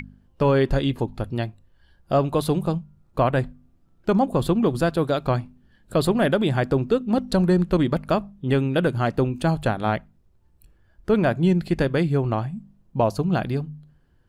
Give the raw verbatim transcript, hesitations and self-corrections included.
Tôi thay y phục thật nhanh. Ông có súng không? Có đây. Tôi móc khẩu súng lục ra cho gã coi. Khẩu súng này đã bị Hải Tùng tước mất trong đêm tôi bị bắt cóc, nhưng đã được Hải Tùng trao trả lại. Tôi ngạc nhiên khi thấy bấy Hiếu nói, bỏ súng lại đi ông.